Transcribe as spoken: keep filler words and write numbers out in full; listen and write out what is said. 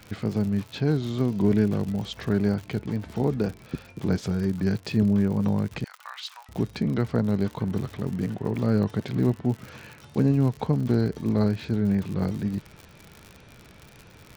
Taarifa za michezo. Goli la Australia Caitlin Ford laisaidia timu ya wanawake Arsenal kutinga finali ya kombe la klabu bingwa Ulaya, wakati Liverpool wanyanyua kombe la ishirini la ligi